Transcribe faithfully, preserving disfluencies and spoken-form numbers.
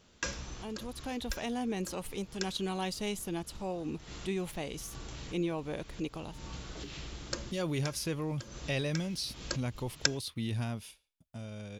And what kind of elements of internationalization at home do you face in your work, Nicolas? Yeah, we have several elements. Like, of course, we have uh,